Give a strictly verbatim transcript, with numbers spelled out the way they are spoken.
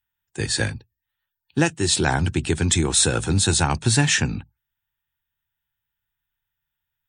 they said. "Let this land be given to your servants as our possession."